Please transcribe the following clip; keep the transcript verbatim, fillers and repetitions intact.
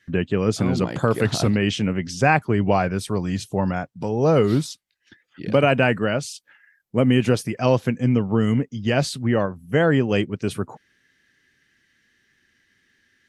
ridiculous and oh is a perfect God. summation of exactly why this release format blows. Yeah. But I digress. Let me address the elephant in the room. Yes, we are very late with this recording.